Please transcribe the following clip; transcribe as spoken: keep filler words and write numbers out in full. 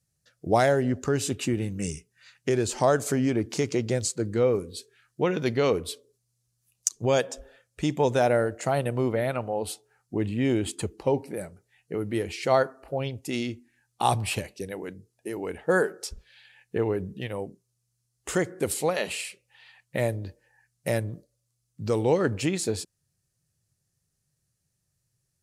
Why are you persecuting me? It is hard for you to kick against the goads. What are the goads? What people that are trying to move animals would use to poke them. It would be a sharp, pointy object, and it would, it would hurt. It would, you know, prick the flesh. And, and the Lord Jesus